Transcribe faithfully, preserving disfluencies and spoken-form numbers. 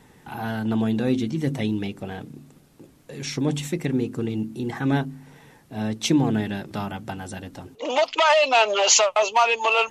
نماینده‌های جدید تعیین میکنه. شما چی فکر میکنین این همه چی معنی داره به نظرتان؟ مطمئناً سازمان ملل